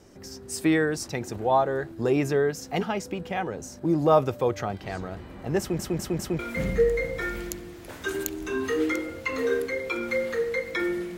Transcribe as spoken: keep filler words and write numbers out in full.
Spheres, tanks of water, lasers, and high-speed cameras. We love the Photron camera, and this one swing, swing, swing.